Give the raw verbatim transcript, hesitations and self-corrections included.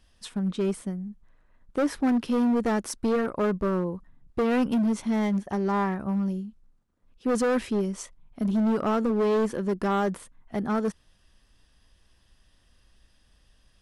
From Jason. This one came without spear or bow, bearing in his hands a lyre only. He was Orpheus, and he knew all the ways of the gods and all the